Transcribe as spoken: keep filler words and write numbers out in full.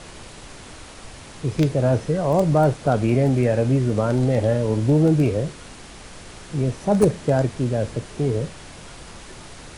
इसी तरह से और बाज़ ताबीरें भी अरबी ज़ुबान में हैं, उर्दू में भी हैं, ये सब इख्तियार की जा सकती हैं।